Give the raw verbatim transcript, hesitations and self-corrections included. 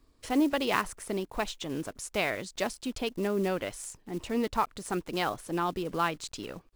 If anybody asks any questions upstairs, just you take no notice, and turn the talk to something else, and I'll be obliged to you.